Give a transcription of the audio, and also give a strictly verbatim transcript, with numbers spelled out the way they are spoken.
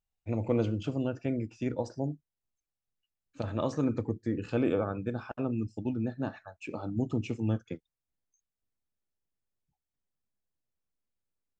احنا ما كناش بنشوف النايت كينج كتير اصلا. فاحنا اصلا انت كنت خالق عندنا حاله من الفضول ان احنا احنا هنشو- هنموت ونشوف النايت كينج.